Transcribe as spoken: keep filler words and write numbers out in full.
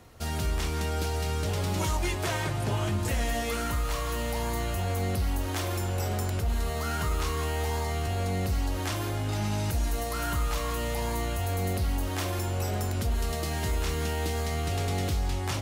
We'll be back one day.